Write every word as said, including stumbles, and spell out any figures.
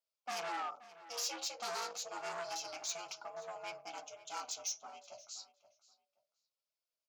Però, i si els ciutadans no veuen les eleccions com un moment per a jutjar els seus polítics?